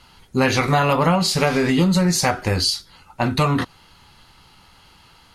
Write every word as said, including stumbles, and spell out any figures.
La jornada laboral serà de dilluns a dissabtes, amb torn